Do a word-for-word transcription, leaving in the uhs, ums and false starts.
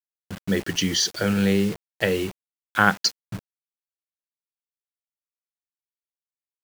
may produce only a at